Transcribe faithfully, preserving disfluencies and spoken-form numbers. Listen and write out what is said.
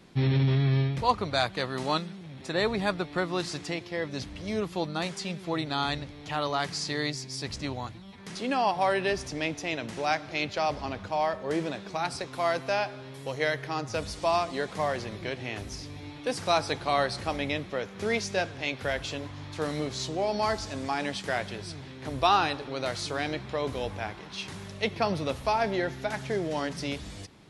Welcome back, everyone. Today we have the privilege to take care of this beautiful nineteen forty-nine Cadillac Series sixty-one. Do you know how hard it is to maintain a black paint job on a car, or even a classic car at that? Well, here at Concept Spa, your car is in good hands. This classic car is coming in for a three-step paint correction to remove swirl marks and minor scratches, combined with our Ceramic Pro Gold package. It comes with a five-year factory warranty